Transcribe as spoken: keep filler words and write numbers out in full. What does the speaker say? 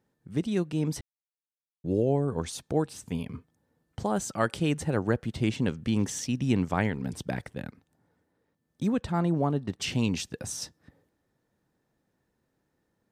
Video games war or sports theme. Plus, arcades had a reputation of being seedy environments back then. Iwatani wanted to change this.